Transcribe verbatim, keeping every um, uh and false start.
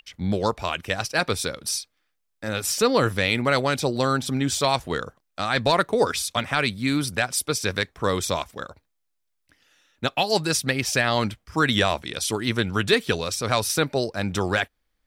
more podcast episodes. In a similar vein, when I wanted to learn some new software, I bought a course on how to use that specific pro software. Now, all of this may sound pretty obvious or even ridiculous of how simple and direct